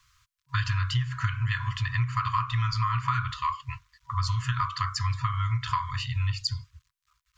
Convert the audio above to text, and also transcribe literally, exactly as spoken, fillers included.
Alternativ könnten wir auch den n-quadratdimensionalen Fall betrachten, aber so viel Abstraktionsvermögen traue ich Ihnen nicht zu.